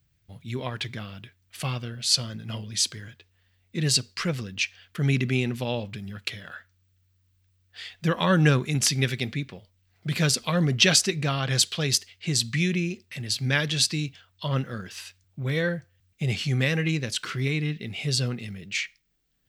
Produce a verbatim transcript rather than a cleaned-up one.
you are to God, Father, Son, and Holy Spirit. It is a privilege for me to be involved in your care. There are no insignificant people, because our majestic God has placed his beauty and his majesty on earth, where? In a humanity that's created in his own image.